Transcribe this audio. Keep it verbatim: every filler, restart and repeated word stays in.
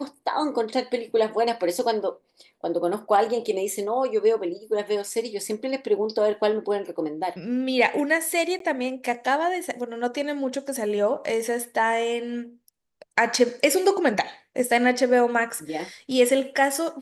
costado encontrar películas buenas, por eso cuando, cuando conozco a alguien que me dice, no, yo veo películas, veo series, yo siempre les pregunto a ver cuál me pueden recomendar. Mira, una serie también que acaba de, sa- bueno, no tiene mucho que salió, esa está en H, es un documental, está en H B O Max ¿Ya? y es el caso